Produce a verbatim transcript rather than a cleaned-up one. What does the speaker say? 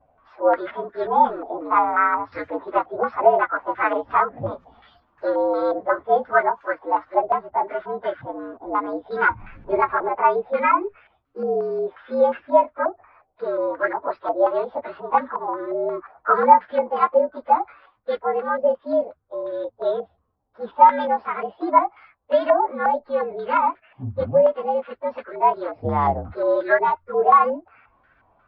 su origen tiene en la sustancia activosa de la corteza del sauce. Eh, entonces, bueno, pues las plantas están presentes en, en la medicina de una forma tradicional y sí es cierto que, bueno, pues que a día de hoy se presentan como, un, como una opción terapéutica que podemos decir eh, que es quizá menos agresiva, pero no hay que olvidar que puede tener efectos secundarios. Claro. Que lo natural